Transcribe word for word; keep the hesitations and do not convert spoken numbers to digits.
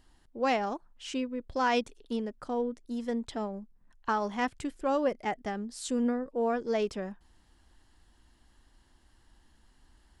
"Well," she replied in a cold, even tone, "I'll have to throw it at them sooner or later."